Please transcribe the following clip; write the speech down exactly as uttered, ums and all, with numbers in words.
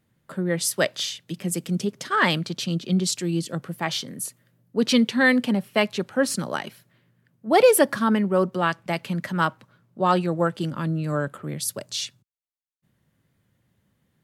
career switch because it can take time to change industries or professions, which in turn can affect your personal life. What is a common roadblock that can come up while you're working on your career switch?